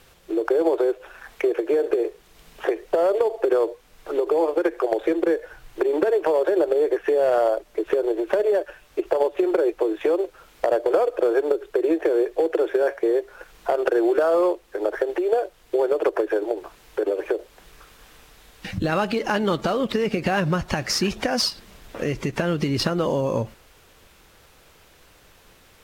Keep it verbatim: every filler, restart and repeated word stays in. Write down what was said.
lo que vemos es que efectivamente se está dando, pero lo que vamos a hacer es, como siempre, brindar información en la medida que sea que sea necesaria, y estamos siempre a disposición para colaborar, trayendo experiencia de otras ciudades que han regulado en Argentina o en otros países del mundo, de la región. La V A C, ¿han notado ustedes que cada vez más taxistas este, están utilizando o